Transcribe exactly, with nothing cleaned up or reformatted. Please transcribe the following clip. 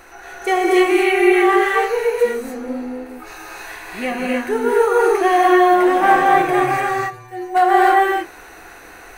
Janji itu yang ku katakan